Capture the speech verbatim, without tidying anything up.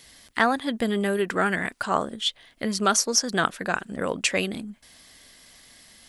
Allen had been a noted runner at college, and his muscles had not forgotten their old training.